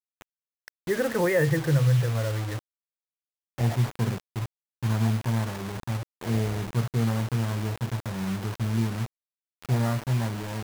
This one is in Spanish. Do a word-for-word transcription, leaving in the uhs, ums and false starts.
Yo creo que voy a decirte Una mente maravillosa. Eso es correcto. Una mente maravillosa. Eh, porque Una mente maravillosa que salió en dos mil uno se basa en la vida de